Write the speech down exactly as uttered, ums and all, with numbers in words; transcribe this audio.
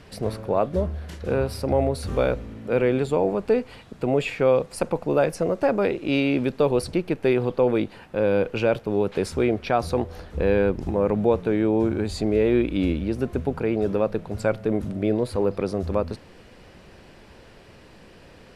Складно самому себе реалізовувати, тому що все покладається на тебе, і від того, скільки ти готовий жертвувати своїм часом, роботою, сім'єю і їздити по Україні, давати концерти мінус, але презентувати.